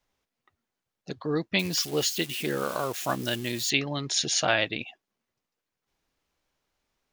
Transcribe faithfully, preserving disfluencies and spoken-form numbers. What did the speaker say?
The groupings listed here are from the New Zealand Society.